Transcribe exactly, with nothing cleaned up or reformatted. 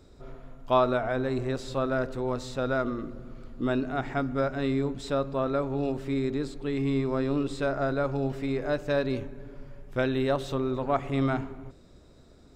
قال عليه الصلاة والسلام: من أحب أن يبسط له في رزقه وينسأ له في أثره فليصل رحمه.